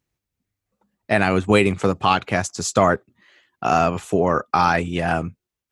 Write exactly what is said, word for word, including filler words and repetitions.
and I was waiting for the podcast to start uh, before I um,